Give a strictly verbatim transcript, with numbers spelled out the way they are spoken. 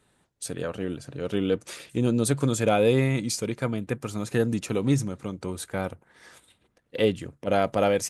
Sería horrible, sería horrible. Y no, no se conocerá de históricamente personas que hayan dicho lo mismo, de pronto buscar ello, para, para ver